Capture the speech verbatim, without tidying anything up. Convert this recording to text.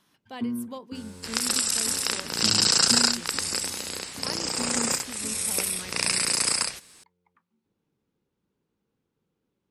but it's what we do with those thoughts. I'm constantly telling my